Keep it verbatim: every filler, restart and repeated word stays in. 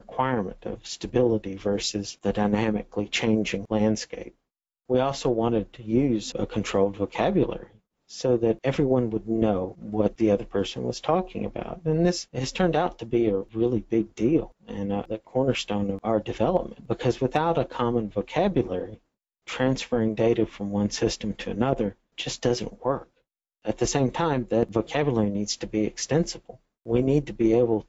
requirement of stability versus the dynamically changing landscape. We also wanted to use a controlled vocabulary so that everyone would know what the other person was talking about. And this has turned out to be a really big deal and uh, the cornerstone of our development, because without a common vocabulary, transferring data from one system to another just doesn't work. At the same time, that vocabulary needs to be extensible. We need to be able